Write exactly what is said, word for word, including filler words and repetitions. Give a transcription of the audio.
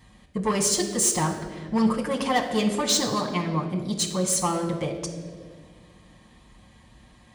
The boys took the stump. One quickly cut up the unfortunate little animal, and each boy swallowed a bit.